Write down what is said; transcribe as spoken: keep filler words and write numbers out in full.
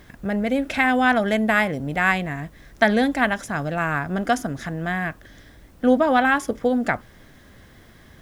มันไม่ได้แค่ว่าเราเล่นได้หรือไม่ได้นะแต่เรื่องการรักษาเวลามันก็สำคัญมากรู้ป่ะว่าล่าสุดผู้กำกับ